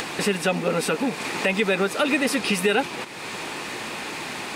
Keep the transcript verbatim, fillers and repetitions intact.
यसरी जम्प गर्न सकौँ। Thank you very much. अलिकति यसो खिचिदिएर